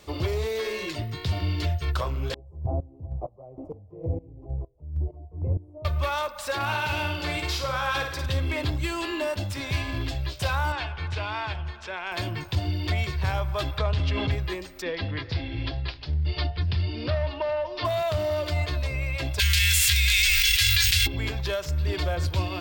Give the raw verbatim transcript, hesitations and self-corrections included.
away. Come let it's about time we try to live in unity. Time, time, time. We have a country with integrity. No more war in literacy. We'll just live as one.